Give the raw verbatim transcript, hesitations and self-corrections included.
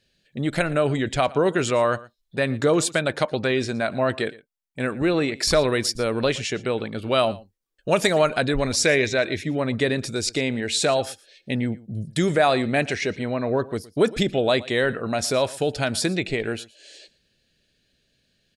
and you kind of know who your top brokers are, then go spend a couple days in that market. And it really accelerates the relationship building as well. One thing I, want, I did want to say is that if you want to get into this game yourself and you do value mentorship and you want to work with, with people like Gerd or myself, full-time syndicators,